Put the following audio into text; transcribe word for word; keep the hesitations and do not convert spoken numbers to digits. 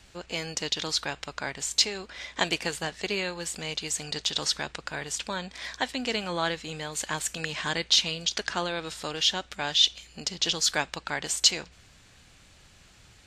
in Digital Scrapbook Artist two, and because that video was made using Digital Scrapbook Artist one, I've been getting a lot of emails asking me how to change the color of a Photoshop brush in Digital Scrapbook Artist two.